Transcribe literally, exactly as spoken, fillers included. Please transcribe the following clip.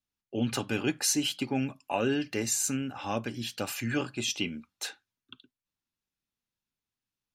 Unter Berücksichtigung all dessen habe ich dafür gestimmt.